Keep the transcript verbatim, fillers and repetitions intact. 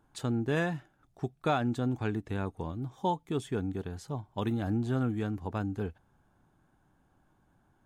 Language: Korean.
전대 국가안전관리대학원 허 교수 연결해서 어린이 안전을 위한 법안들